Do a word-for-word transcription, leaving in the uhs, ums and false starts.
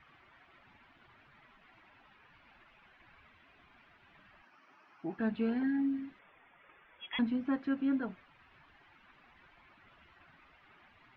我感觉，感觉在这边的